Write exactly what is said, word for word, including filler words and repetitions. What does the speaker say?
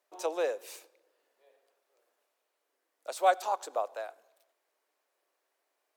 to live. That's why it talks about that.